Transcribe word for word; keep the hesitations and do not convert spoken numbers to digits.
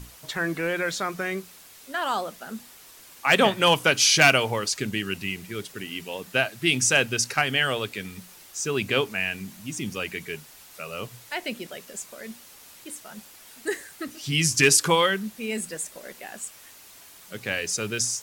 turn good or something? Not all of them. I don't know if that Shadow Horse can be redeemed. He looks pretty evil. That being said, this Chimera-looking silly goat man, he seems like a good fellow. I think you'd like Discord. He's fun. He's Discord? He is Discord, yes. Okay, so this